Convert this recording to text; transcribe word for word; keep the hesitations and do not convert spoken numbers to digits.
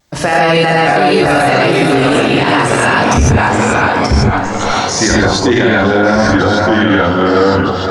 Sziasztok!